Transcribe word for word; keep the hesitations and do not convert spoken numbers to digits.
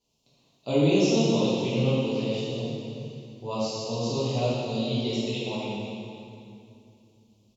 A rehearsal for the funeral procession was also held early yesterday morning.